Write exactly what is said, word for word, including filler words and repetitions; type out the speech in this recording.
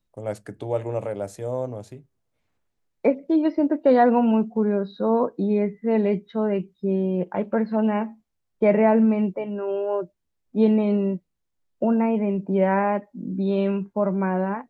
con las que tuvo alguna relación o así. Es que yo siento que hay algo muy curioso y es el hecho de que hay personas que realmente no tienen una identidad bien formada